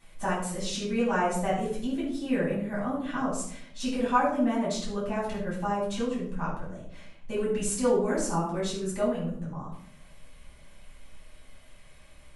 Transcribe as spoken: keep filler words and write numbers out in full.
Thought this, she realized that if even here in her own house she could hardly manage to look after her five children properly, they would be still worse off where she was going with them all.